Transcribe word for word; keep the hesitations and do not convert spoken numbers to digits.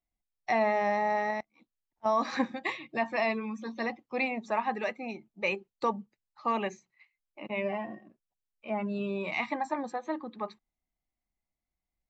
اه آه. الأف- المسلسلات الكوري بصراحة دلوقتي بقت توب خالص. آه، يعني آخر مثلا مسلسل كنت